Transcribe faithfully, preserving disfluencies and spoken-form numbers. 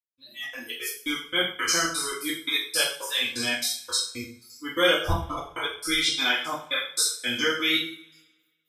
And if you remember, in terms of reviewing several things and experts, we read a poem about accretion, and I talked about and Derby.